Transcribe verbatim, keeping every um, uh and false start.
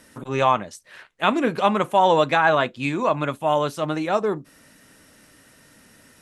perfectly honest. I'm gonna I'm gonna follow a guy like you. I'm gonna follow some of the other